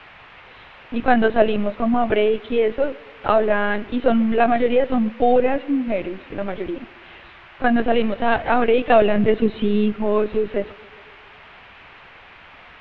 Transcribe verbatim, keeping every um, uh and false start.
Y cuando salimos como a break y eso, hablan, y son, la mayoría son puras mujeres, la mayoría. Cuando salimos a, a break hablan de sus hijos, sus